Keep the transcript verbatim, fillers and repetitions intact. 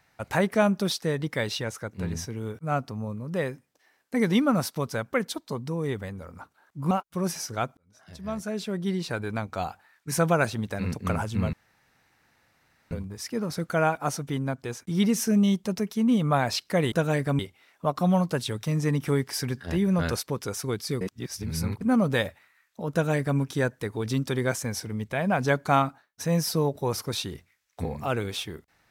体感として理解しやすかったりするなと思うので、だけど今のスポーツはやっぱりちょっとどう言えばいいんだろうな、グマプロセスがあったんです、はいはい、一番最初はギリシャでなんか憂さ晴らしみたいなとこから始まるんですけど、それから遊びになって、イギリスに行った時にまあしっかりお互いが若者たちを健全に教育するっていうのとスポーツがすごい強くて、なのでお互いが向き合ってこう陣取り合戦するみたいな、若干戦争をこう少しこうある種